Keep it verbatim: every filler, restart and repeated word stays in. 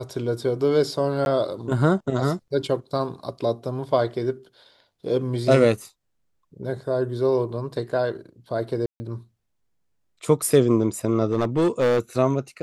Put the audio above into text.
hatırlatıyordu ve sonra Aha, aha. aslında çoktan atlattığımı fark edip e, müziğin Evet. ne kadar güzel olduğunu tekrar fark edebildim. Çok sevindim senin adına. Bu e, travmatik